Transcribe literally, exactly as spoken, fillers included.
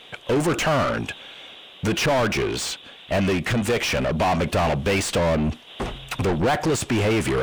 overturned the charges and the conviction of Bob McDonald based on the reckless behavior